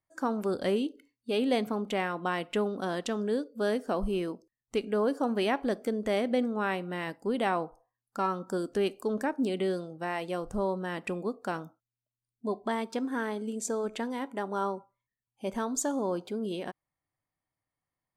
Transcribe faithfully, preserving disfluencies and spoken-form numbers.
không vừa ý, dấy lên phong trào bài trung ở trong nước với khẩu hiệu tuyệt đối không vì áp lực kinh tế bên ngoài mà cúi đầu, còn cự tuyệt cung cấp nhựa đường và dầu thô mà Trung Quốc cần. Mục ba chấm hai Liên Xô trấn áp Đông Âu. Hệ thống xã hội chủ nghĩa